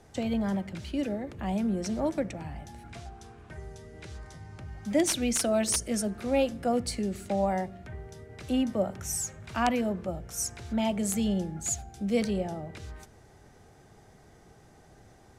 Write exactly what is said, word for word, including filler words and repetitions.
Trading on a computer, I am using Overdrive. This resource is a great go-to for ebooks, audiobooks, magazines, video.